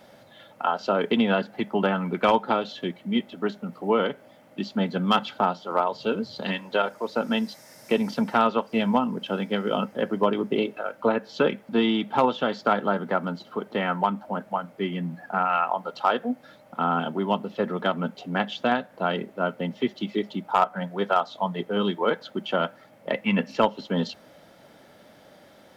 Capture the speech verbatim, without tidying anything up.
Uh, so any of those people down in the Gold Coast who commute to Brisbane for work, this means a much faster rail service, and uh, of course that means getting some cars off the M one, which I think everyone, everybody would be uh, glad to see. The Palaszczuk State Labor government's put down one point one billion dollars uh, on the table. Uh, we want the federal government to match that. They, they've been fifty-fifty partnering with us on the early works, which are, in itself has been a